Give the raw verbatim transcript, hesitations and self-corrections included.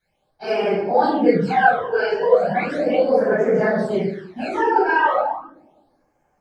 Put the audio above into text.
And all you can tell was, was Richard Nichols and Richard Jefferson. You talk about